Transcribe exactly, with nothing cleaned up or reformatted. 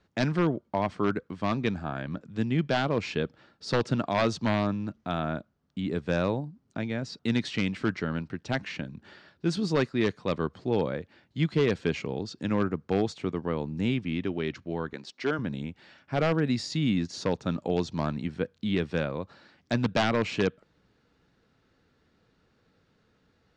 Enver offered Wangenheim the new battleship Sultan Osman uh, I Evel, I guess, in exchange for German protection. This was likely a clever ploy. U K officials, in order to bolster the Royal Navy to wage war against Germany, had already seized Sultan Osman I Evel, and the battleship